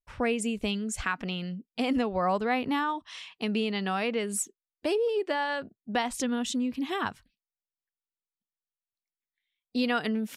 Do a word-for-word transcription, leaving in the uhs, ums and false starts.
crazy things happening in the world right now, and being annoyed is maybe the best emotion you can have. You know, and